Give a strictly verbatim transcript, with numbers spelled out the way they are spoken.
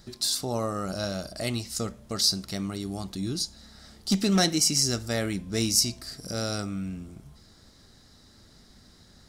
It's for uh, any third-person camera you want to use. Keep in mind this is a very basic um,